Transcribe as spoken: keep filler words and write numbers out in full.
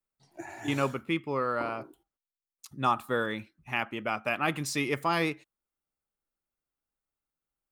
you know, but people are uh, not very happy about that. And I can see if I